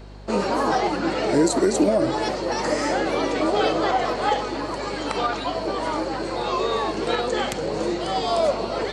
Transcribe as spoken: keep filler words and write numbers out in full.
It's, it's warm.